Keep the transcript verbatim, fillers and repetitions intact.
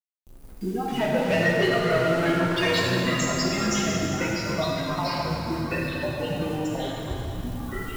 Do not have the benefit of government protection against subsidies and effects of the power of movement of the